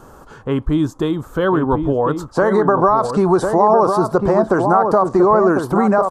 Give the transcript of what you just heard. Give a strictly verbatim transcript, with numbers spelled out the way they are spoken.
A P's Dave Ferry reports. Sergei Bobrovsky was flawless as the Panthers knocked off the Oilers three nothing.